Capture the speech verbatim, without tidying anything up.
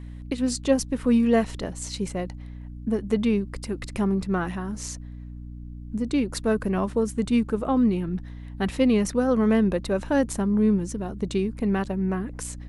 "It was just before you left us," she said, "that the Duke took to coming to my house. The Duke spoken of was the Duke of Omnium, and Phineas well remembered to have heard some rumours about the Duke and Madame Max.